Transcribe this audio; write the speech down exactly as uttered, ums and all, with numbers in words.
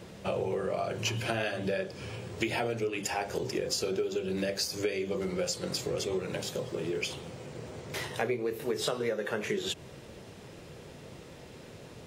or uh, Japan that we haven't really tackled yet. So those are the next wave of investments for us over the next couple of years. I mean, with, with some of the other countries,